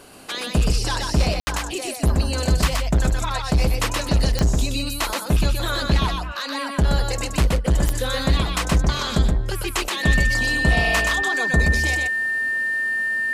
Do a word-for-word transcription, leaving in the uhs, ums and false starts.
I ain't get shot yet. He just put me on a jet in a project. Give you something, your tongue out. I need blood, baby, put the gun out. Uh, pussy think I know the G-way. I want a rich shit.